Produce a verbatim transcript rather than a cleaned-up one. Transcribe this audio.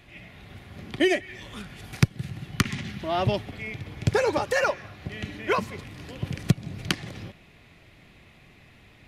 Vieni! Bravo! Telo qua, telo! Roffi!